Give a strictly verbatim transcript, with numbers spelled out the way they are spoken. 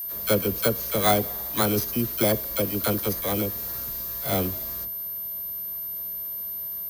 the Z-Bereich minus D flag that you can just run it. Um,